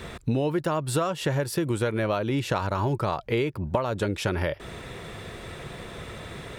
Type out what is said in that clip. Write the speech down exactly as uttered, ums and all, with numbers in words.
مووٹاپزھا شہر سے گزرنے والی شاہراہوں کا ایک بڑا جنکشن ہے۔